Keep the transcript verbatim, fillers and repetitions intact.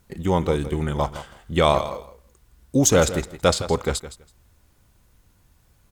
juontaja Junila, ja useasti tässä podcastissa